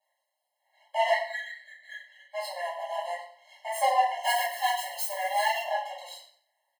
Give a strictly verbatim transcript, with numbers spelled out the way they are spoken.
Israel, beloved, and so are the other countries that are lining up to destroy